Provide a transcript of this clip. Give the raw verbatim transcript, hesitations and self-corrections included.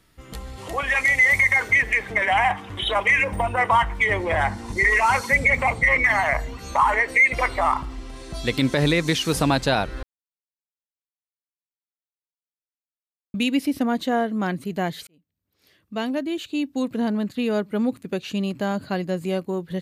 कुल जमीन एक एकड़ बीस डिसमिल है, सभी लोग बंदर बांट किए हुए हैं। गिरिराज सिंह के कब्जे में है साढ़े तीन कट्ठा। लेकिन पहले विश्व समाचार। बीबीसी समाचार मानसी दास से। बांग्लादेश की पूर्व प्रधानमंत्री और प्रमुख विपक्षी नेता खालिदा जिया को